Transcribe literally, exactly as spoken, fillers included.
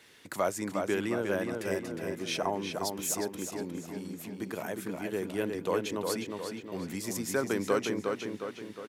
quasi in die Berliner Realität hinein. Wir schauen, was passiert mit ihnen, wie, wie begreifen, wie reagieren die Deutschen auf sie und wie sie sich selber im Deutschen